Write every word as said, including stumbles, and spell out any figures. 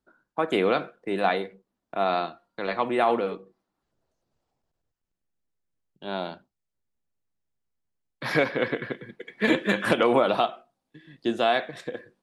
khó chịu lắm, thì lại à, lại không đi đâu được. À. Đúng rồi đó, chính xác.